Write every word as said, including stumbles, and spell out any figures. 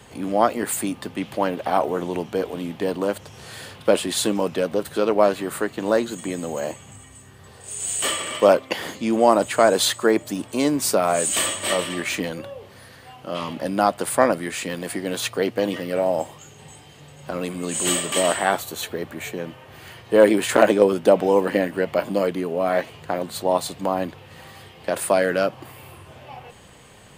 You want your feet to be pointed outward a little bit when you deadlift, especially sumo deadlift, because otherwise your freaking legs would be in the way. But you want to try to scrape the inside of your shin um, and not the front of your shin if you're going to scrape anything at all. I don't even really believe the bar has to scrape your shin. There he was trying to go with a double overhand grip. I have no idea why. Kind of just lost his mind. Got fired up.